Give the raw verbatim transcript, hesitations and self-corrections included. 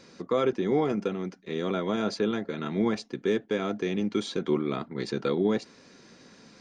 kaardi uuendanud, ei ole vaja sellega enam uuesti P P A teenindusse tulla või seda uuesti